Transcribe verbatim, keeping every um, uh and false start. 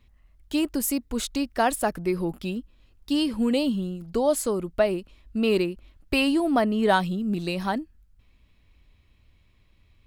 ਕੀ ਤੁਸੀਂ ਪੁਸ਼ਟੀ ਕਰ ਸਕਦੇ ਹੋ ਕਿ ਕੀ ਹੁਣੇ ਹੀ ਦੋ ਸੌ ਰੁਪਏ, ਮੇਰੇ ਪੇਯੂਮਨੀ ਰਾਹੀਂ ਮਿਲੇ ਹਨ?